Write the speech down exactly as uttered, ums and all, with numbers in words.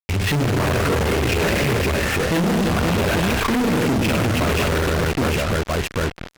Vice President.